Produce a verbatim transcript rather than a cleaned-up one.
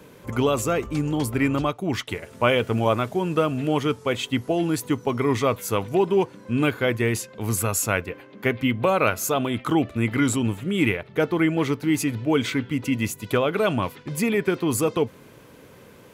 глаза и ноздри на макушке, поэтому анаконда может почти полностью погружаться в воду, находясь в засаде. Капибара – самый крупный грызун в мире, который может весить больше пятидесяти килограммов, делит эту затопленную